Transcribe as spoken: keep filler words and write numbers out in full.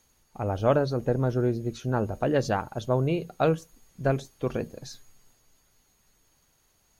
Aleshores el terme jurisdiccional de Pallejà es va unir als dels Torrelles.